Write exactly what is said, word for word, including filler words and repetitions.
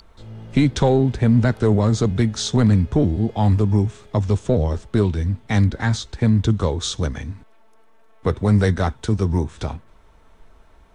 He told him that there was a big swimming pool on the roof of the fourth building and asked him to go swimming. But when they got to the rooftop,